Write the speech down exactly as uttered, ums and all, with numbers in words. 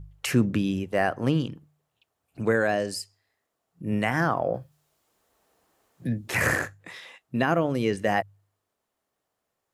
to be that lean. Whereas now, not only is that